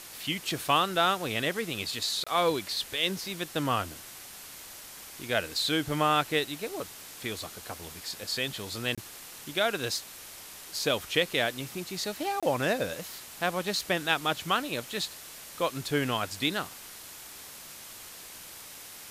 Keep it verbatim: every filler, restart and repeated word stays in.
future fund, aren't we? And everything is just so expensive at the moment. You go to the supermarket, you get what feels like a couple of essentials, and then you go to this self-checkout and you think to yourself, how on earth have I just spent that much money? I've just gotten two nights' dinner.